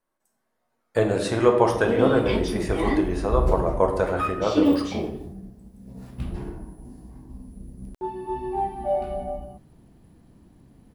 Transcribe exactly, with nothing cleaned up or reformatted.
En el siglo posterior el edificio fue utilizado por la Corte Regional de Moscú.